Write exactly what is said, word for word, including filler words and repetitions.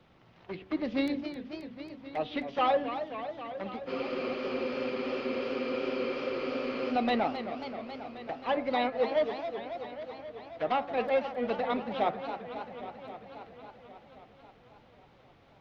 Ich bitte Sie, das Schicksal und die Männer, der allgemeinen S S, der Waffen-S S und der Beamtenschaft